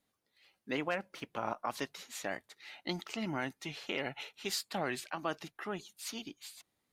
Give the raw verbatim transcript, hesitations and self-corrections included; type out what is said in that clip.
They were people of the desert and clamored to hear his stories about the great cities.